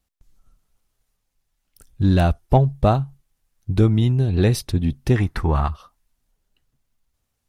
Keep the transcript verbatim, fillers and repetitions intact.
La pampa domine l'est du territoire.